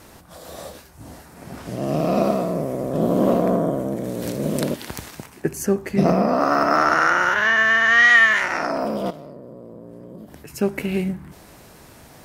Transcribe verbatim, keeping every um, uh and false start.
It's okay. It's okay.